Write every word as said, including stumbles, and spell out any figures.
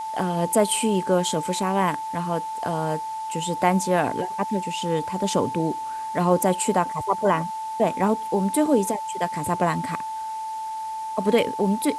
呃，再去一个舍夫沙万，然后呃，就是丹吉尔，拉巴特就是它的首都，然后再去到卡萨布兰，对，然后我们最后一站去的卡萨布兰卡。哦，不对，我们最